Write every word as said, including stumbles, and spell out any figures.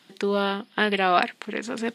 tú a, a grabar, por eso hace